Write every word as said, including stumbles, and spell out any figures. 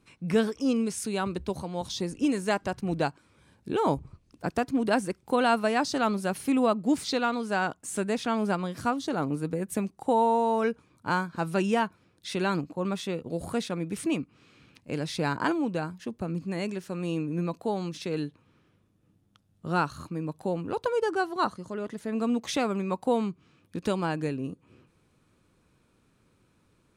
גרעין מסוים בתוך המוח, שהנה זה התת מודע. לא, התת מודע זה כל ההוויה שלנו, זה אפילו הגוף שלנו, זה השדה שלנו, זה המרחב שלנו, זה בעצם כל ההוויה שלנו, כל מה שרוכש שם מבפנים. אלא שהעל מודע, שוב פעם, מתנהג לפעמים ממקום של רך, ממקום, לא תמיד אגב רך, יכול להיות לפעמים גם נוקשה, אבל ממקום יותר מעגלי.